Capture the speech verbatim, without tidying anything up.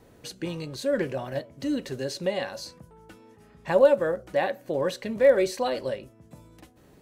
being exerted on it due to this mass. However, that force can vary slightly.